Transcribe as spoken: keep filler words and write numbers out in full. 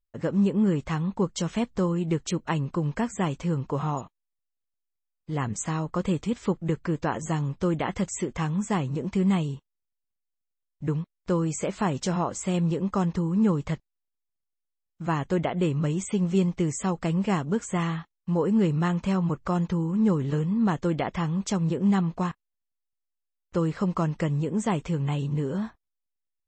gẫm những người thắng cuộc cho phép tôi được chụp ảnh cùng các giải thưởng của họ. Làm sao có thể thuyết phục được cử tọa rằng tôi đã thật sự thắng giải những thứ này? Đúng, tôi sẽ phải cho họ xem những con thú nhồi thật. Và tôi đã để mấy sinh viên từ sau cánh gà bước ra, mỗi người mang theo một con thú nhồi lớn mà tôi đã thắng trong những năm qua. Tôi không còn cần những giải thưởng này nữa.